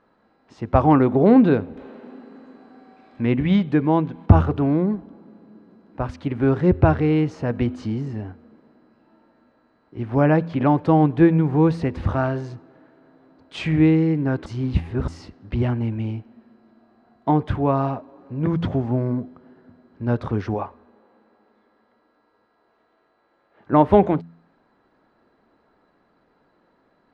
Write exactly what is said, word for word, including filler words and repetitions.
Ses parents le grondent, mais lui demande pardon parce qu'il veut réparer sa bêtise. Et voilà qu'il entend de nouveau cette phrase « Tu es notre fils bien-aimé, en toi nous trouvons notre joie. » L'enfant continue.